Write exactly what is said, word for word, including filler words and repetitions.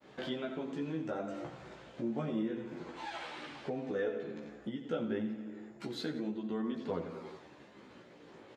Aqui na continuidade, o banheiro completo e também o segundo dormitório.